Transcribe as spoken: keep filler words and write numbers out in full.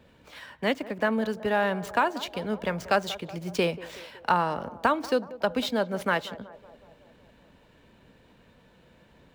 Знаете, когда мы разбираем сказочки, ну, прям сказочки для детей, а, там все обычно однозначно.